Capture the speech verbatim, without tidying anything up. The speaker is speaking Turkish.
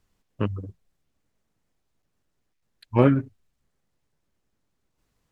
Hı hı. Ama evet.